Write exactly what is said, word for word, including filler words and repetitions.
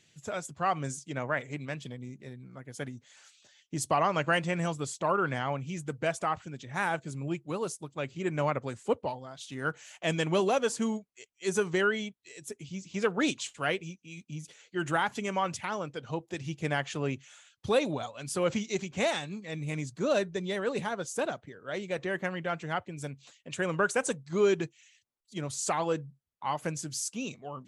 that's the problem is, you know, right. Hayden mentioned it. He, and like I said, he, he's spot on. Like Ryan Tannehill's the starter now, and he's the best option that you have because Malik Willis looked like he didn't know how to play football last year. And then Will Levis, who is a very, it's he's, he's a reach, right? He, he he's, you're drafting him on talent that hope that he can actually play well. And so if he, if he can, and, and he's good, then you really have a setup here, right? You got Derrick Henry, DeAndre Hopkins, and, and Treylon Burks. That's a good, you know, solid offensive scheme, or